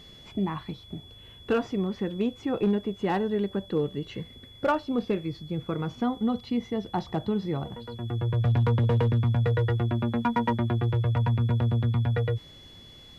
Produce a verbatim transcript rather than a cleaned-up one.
Nachrichten. Próximo servizio, il notiziario delle quattordici. Próximo serviço de informação, notícias às quatorze horas.